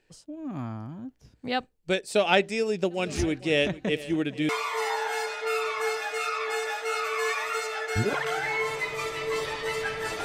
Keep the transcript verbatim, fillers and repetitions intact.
What? Yep. But so ideally, the ones you would get if you were to do.